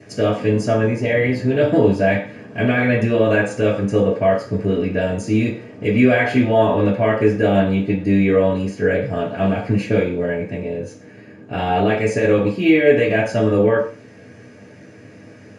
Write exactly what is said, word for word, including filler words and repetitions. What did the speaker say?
stuff in some of these areas. Who knows? I, I'm not going to do all that stuff until the park's completely done. So you, if you actually want, when the park is done, you could do your own Easter egg hunt. I'm not going to show you where anything is. Uh, like I said, over here, they got some of the work